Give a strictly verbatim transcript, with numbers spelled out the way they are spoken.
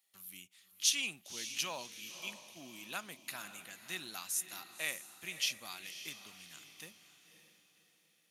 cinque giochi in cui la meccanica dell'asta è principale e dominante.